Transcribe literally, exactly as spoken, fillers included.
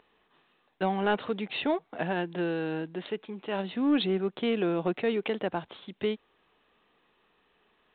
Dans l'introduction euh, de, de cette interview, j'ai évoqué le recueil auquel tu as participé